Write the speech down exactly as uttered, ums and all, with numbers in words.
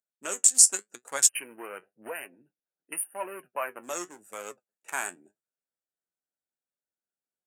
Notice that the question word when is followed by the modal verb can.